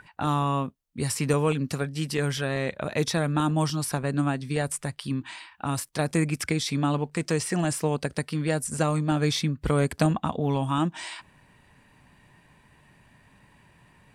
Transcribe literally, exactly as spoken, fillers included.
uh, ja si dovolím tvrdiť, že há er má možnosť sa venovať viac takým strategickejším, alebo keď to je silné slovo, tak takým viac zaujímavejším projektom a úlohám.